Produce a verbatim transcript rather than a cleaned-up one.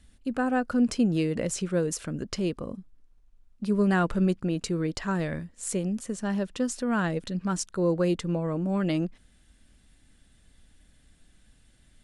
Ibarra continued as he rose from the table. "You will now permit me to retire, since, as I have just arrived and must go away tomorrow morning,